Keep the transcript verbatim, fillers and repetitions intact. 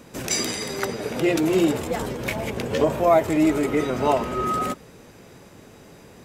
Get me before I could even get involved.